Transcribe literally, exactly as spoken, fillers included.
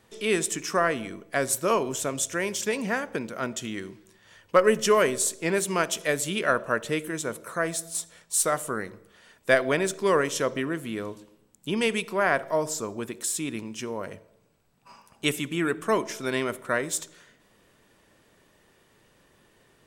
is to try you, as though some strange thing happened unto you. But rejoice, inasmuch as ye are partakers of Christ's suffering, that when his glory shall be revealed, ye may be glad also with exceeding joy. If ye be reproached for the name of Christ,